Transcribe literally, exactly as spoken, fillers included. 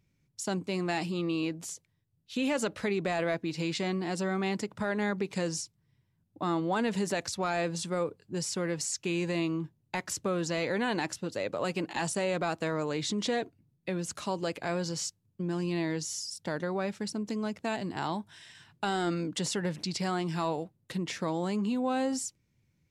something that he needs. He has a pretty bad reputation as a romantic partner because um, one of his ex-wives wrote this sort of scathing expose, or not an expose, but like an essay about their relationship. It was called like I Was a Millionaire's Starter Wife or something like that in Elle, um, just sort of detailing how controlling he was.